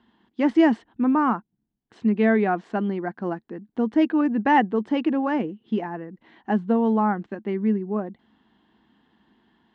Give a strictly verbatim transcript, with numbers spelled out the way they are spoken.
Yes, yes, Mamma!" Snegiryov suddenly recollected. "They'll take away the bed, they'll take it away," he added, as though alarmed that they really would.